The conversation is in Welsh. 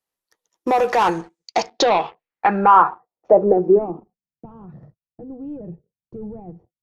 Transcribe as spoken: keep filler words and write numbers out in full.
Morgan, eto, yma, ddefnyddio, bach, yn wir, diwedd.